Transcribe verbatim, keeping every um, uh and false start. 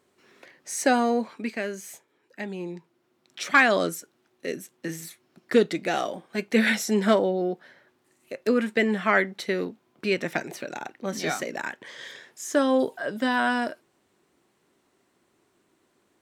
So, because, I mean, trial is, is, is good to go. Like, there is no, it would have been hard to be a defense for that. Let's just yeah. say that. So, the,